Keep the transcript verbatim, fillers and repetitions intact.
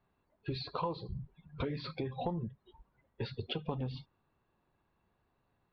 His cousin, Keisuke Honda, is a Japanese